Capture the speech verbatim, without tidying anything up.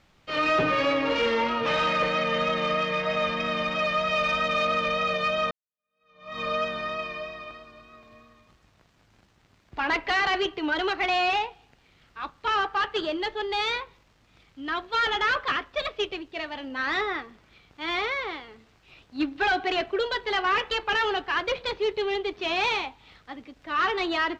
பணக்கார வீட்டு மருமகளே, அப்பாவை பார்த்து என்ன சொன்ன? நவ்வாலடாவுக்கு அர்ச்சனை சீட்டு விக்கிறவரன்னா? இவ்வளவு பெரிய குடும்பத்துல வாழ்க்கை படம் உனக்கு அதிர்ஷ்ட சீட்டு விழுந்துச்சே, அதுக்கு காரணம் யாரு